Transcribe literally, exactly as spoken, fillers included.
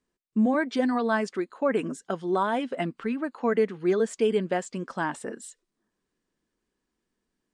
More generalized recordings of live and pre-recorded real estate investing classes.